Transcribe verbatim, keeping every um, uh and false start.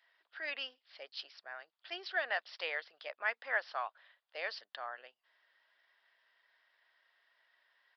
"Prudy," said she, smiling, "please run upstairs and get my parasol. There's a darling."